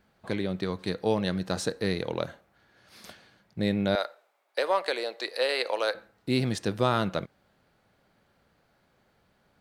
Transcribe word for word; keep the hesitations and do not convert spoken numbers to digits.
evankeliointi oikein on ja mitä se ei ole. Niin evankeliointi ei ole ihmisten vääntämistä.